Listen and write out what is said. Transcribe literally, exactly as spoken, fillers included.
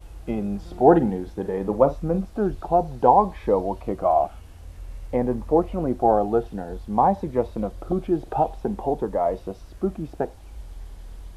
In sporting news today, the Westminster Club Dog Show will kick off. And unfortunately for our listeners, my suggestion of Pooches, Pups, and Poltergeist, a spooky spec...